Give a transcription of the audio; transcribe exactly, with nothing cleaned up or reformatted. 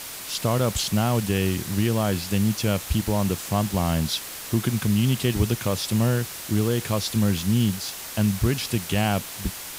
Startups nowadays realize they need to have people on the front lines who can communicate with the customer, relay customers' needs, and bridge the gap